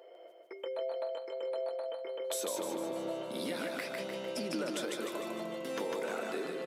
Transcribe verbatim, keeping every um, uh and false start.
Co, jak i dlaczego? Porady